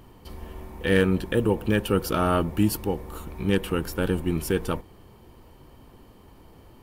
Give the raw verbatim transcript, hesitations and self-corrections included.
And ad hoc networks are bespoke networks that have been set up